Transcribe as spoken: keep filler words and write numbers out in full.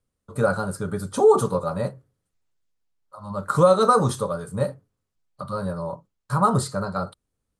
けなあかんですけど、別に蝶々とかね、あの、なクワガタムシとかですね。あと何あの、タマムシかなんか、